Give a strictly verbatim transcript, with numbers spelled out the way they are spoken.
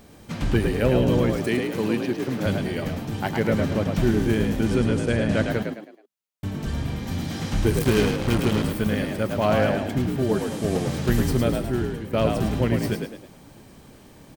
The Illinois State Collegiate Compendium, Academic Lectures in Business and Economics. This is Business Finance F I L two forty-four, Spring Semester twenty twenty-six.